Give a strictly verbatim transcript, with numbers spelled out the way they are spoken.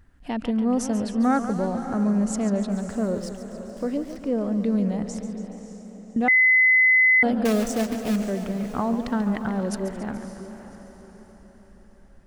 Captain Wilson was remarkable among the sailors on the coast for his skill in doing this. Doctor let go a second anchor during all the time that I was with him.